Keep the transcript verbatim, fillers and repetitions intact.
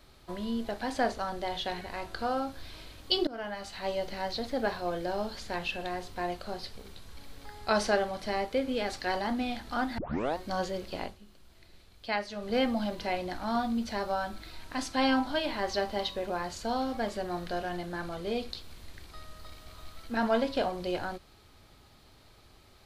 و پس از آن در شهر عکا، این دوران از حیات حضرت بهاءالله سرشار از برکات بود. آثار متعددی از قلم آن نازل گردید که از جمله مهمترین آن میتوان از پیام‌های حضرتش به رؤسا و زمامداران ممالک ممالک عمده آن